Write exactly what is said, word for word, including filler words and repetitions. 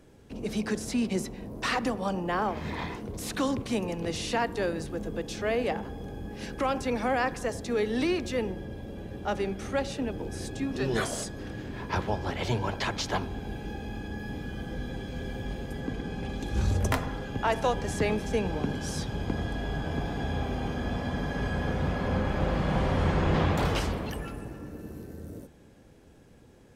If he could see his Padawan now, skulking in the shadows with a betrayer, granting her access to a legion of impressionable students. No, I won't let anyone touch them. I thought the same thing once.